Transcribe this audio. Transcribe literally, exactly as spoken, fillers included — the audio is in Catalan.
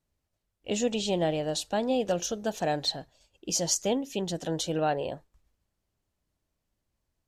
És originària d'Espanya i del sud de França i s'estén fins a Transsilvània.